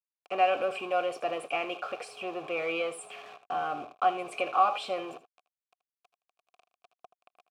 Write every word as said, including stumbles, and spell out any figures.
And I don't know if you noticed, but as Andy clicks through the various um, onion skin options,